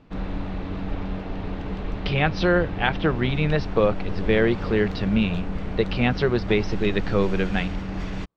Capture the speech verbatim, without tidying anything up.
Cancer, after reading this book, it's very clear to me that cancer was basically the COVID of nineteen.